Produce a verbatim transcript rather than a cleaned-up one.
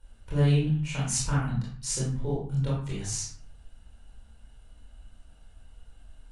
Plain, transparent, simple and obvious.